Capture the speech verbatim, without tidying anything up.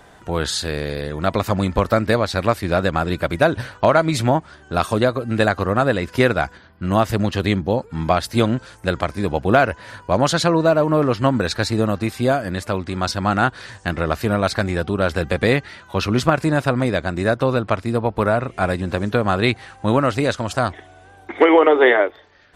pues eh, una plaza muy importante va a ser la ciudad de Madrid capital. Ahora mismo, la joya de la corona de la izquierda. No hace mucho tiempo, bastión del Partido Popular. Vamos a saludar a uno de los nombres que ha sido noticia en esta última semana en relación a las candidaturas del P P. José Luis Martínez Almeida, candidato del Partido Popular al Ayuntamiento de Madrid. Muy buenos días, ¿cómo está? Muy buenos días.